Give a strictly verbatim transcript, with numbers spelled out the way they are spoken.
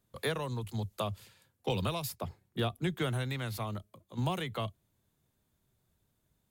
eronnut, mutta kolme lasta. Ja nykyään hänen nimensä on Marika